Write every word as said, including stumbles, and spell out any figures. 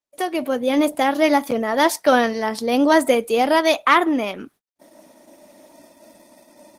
que podían estar relacionadas con las lenguas de tierra de Arnhem.